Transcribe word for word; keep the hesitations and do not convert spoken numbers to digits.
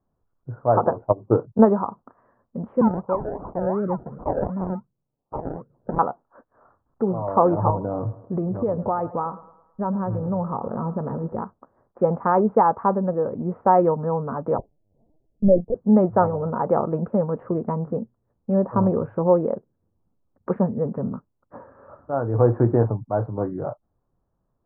外国超市。那就好。你去买回来还有点什么，让它炸了，肚子掏一掏，哦、鳞片刮一刮，让它给弄好了，然后再买回家，检查一下它的那个鱼鳃有没有拿掉，内内脏有没有拿掉，鳞片有没有处理干净，因为他们有时候也不是很认真嘛。那你会推荐什么买什么鱼啊？